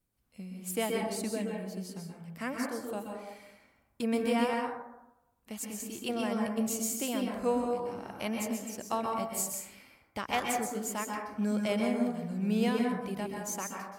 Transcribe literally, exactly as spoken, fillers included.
øh, især den psykoanalyse, som Lacan stod for, jamen det er, hvad skal jeg sige, en eller anden insisteren på, eller antagelse om, at der altid bliver sagt noget andet, eller noget mere end det, der bliver sagt